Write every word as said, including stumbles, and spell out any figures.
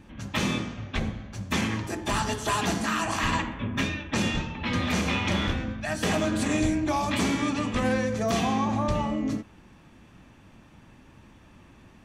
The diamonds from a tall hat. There's seventeen gone to the graveyard.